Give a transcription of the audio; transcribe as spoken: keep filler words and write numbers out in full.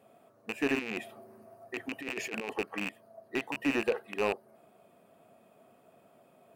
Monsieur le ministre, écoutez les chefs d'entreprise, écoutez les artisans.